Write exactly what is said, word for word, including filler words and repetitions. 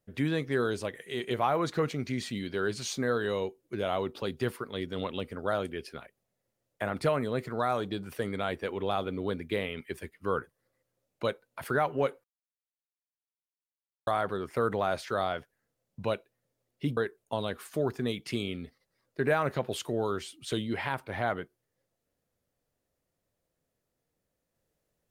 I do think there is, like, if I was coaching T C U, there is a scenario that I would play differently than what Lincoln Riley did tonight. And I'm telling you, Lincoln Riley did the thing tonight that would allow them to win the game if they converted. But I forgot what drive or the third to last drive, but he got it on like fourth and eighteen. They're down a couple scores, so you have to have it.